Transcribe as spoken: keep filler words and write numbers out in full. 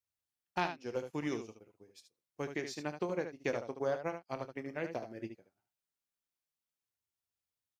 Angelo è furioso per questo, poiché il senatore ha dichiarato guerra alla criminalità americana.